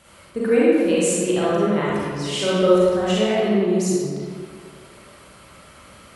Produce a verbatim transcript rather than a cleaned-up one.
The grave face of the elder Matthews showed both pleasure and amusement.